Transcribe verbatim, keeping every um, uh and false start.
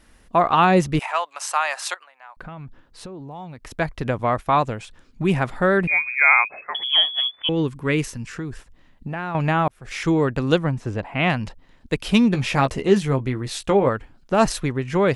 Our eyes beheld Messiah certainly now come, so long expected of our fathers. We have heard him full of grace and truth. Now, now, for sure, deliverance is at hand. The kingdom shall to Israel be restored. Thus we rejoice.